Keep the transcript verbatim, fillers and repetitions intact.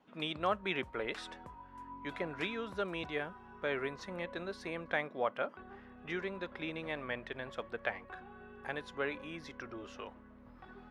It need not be replaced. You can reuse the media by rinsing it in the same tank water during the cleaning and maintenance of the tank, and it's very easy to do so.